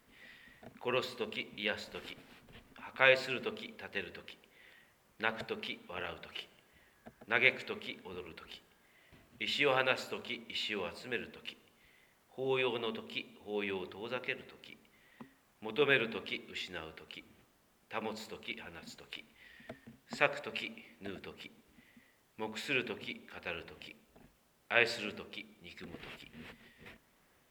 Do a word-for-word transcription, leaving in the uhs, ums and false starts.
殺すとき、癒すとき、破壊するとき、立てるとき、泣くとき、笑うとき、嘆くとき、踊るとき、石を離すとき、石を集めるとき、抱擁のとき、抱擁を遠ざけるとき、求めるとき、失うとき、保つとき、放つとき、裂くとき、縫うとき、黙するとき、語るとき、愛するとき、憎むとき、